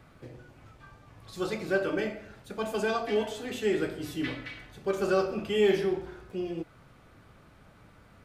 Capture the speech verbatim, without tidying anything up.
Se você quiser também, você pode fazer ela com outros recheios aqui em cima. Você pode fazer ela com queijo, com